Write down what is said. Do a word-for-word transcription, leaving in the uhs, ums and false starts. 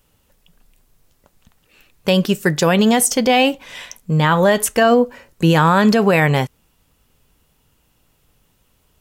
Thank you for joining us today. Now let's go beyond awareness.